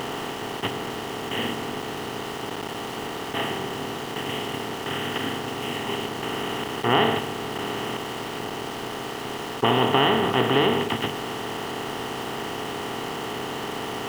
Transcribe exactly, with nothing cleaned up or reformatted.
One more time, I play.